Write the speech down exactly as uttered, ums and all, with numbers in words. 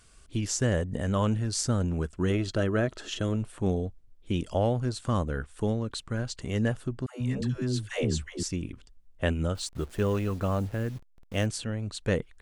He said, and on his Son with rays direct shone full, he all his Father full expressed ineffably into his face received, and thus the filial Godhead answering spake,